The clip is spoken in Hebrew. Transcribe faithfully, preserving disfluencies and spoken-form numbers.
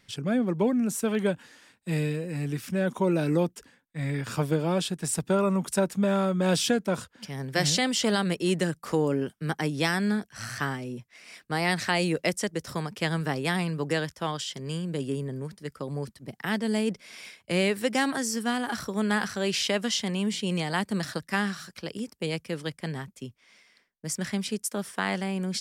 של מים, אבל בואו ננסה רגע לפני הכל לעלות חברה שתספר לנו קצת מה, מהשטח. כן, והשם שלה מעיד הכל, מעיין חי. מעיין חי היא יועצת בתחום הכרם והיין, בוגרת תואר שני בייננות וקורמות באדלייד, וגם עזבה לאחרונה אחרי שבע שנים שהיא ניהלה את המחלקה החקלאית ביקב רקנטי. ושמחים שהצטרפה אלינו,